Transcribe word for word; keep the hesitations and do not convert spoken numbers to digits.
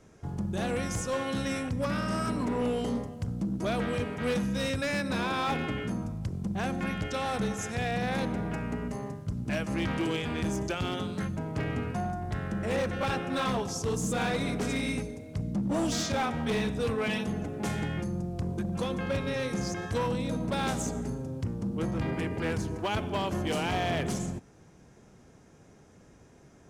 There is only one room where we breathe in and out. Every thought is heard, every doing is done. A partner of society who shall pay the rent. The company is going past with the papers wipe off your head.